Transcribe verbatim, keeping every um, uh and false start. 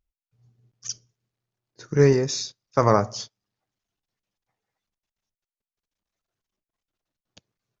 Tura-yas tabrat.